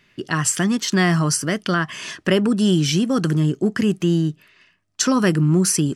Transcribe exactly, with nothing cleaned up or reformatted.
a slnečného svetla prebudí život v nej ukrytý, človek musí